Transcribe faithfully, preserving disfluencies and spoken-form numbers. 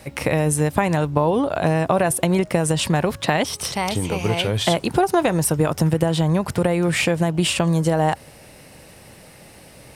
z Final Bowl oraz Emilkę ze Szmerów. Cześć. Cześć. Dzień dobry, cześć. I porozmawiamy sobie o tym wydarzeniu, które już w najbliższą niedzielę